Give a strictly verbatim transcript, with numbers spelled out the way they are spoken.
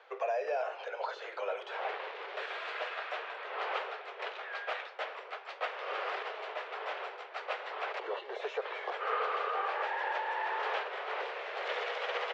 Pero para ella tenemos que seguir con la lucha. Dios, necesito.